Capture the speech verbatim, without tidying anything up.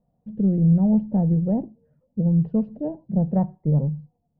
construir un nou estadi obert o amb sostre retràctil.